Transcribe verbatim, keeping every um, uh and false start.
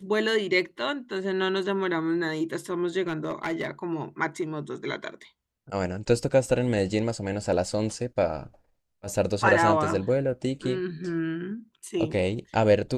vuelo directo, entonces no nos demoramos nadita, estamos llegando allá como máximo dos de la tarde. Ah, bueno, entonces toca estar en Medellín más o menos a las once para pasar dos horas Para antes del abajo. vuelo, tiki. Ujú, Ok, sí. a ver, tú,